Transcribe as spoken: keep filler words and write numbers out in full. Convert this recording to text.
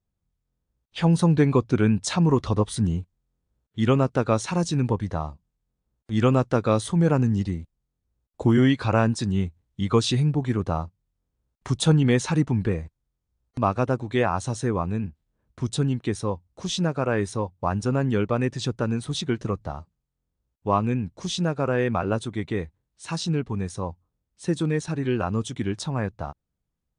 형성된 것들은 참으로 덧없으니 일어났다가 사라지는 법이다. 일어났다가 소멸하는 일이 고요히 가라앉으니 이것이 행복이로다. 부처님의 사리분배. 마가다국의 아사세 왕은 부처님께서 쿠시나가라에서 완전한 열반에 드셨다는 소식을 들었다. 왕은 쿠시나가라의 말라족에게 사신을 보내서 세존의 사리를 나눠주기를 청하였다.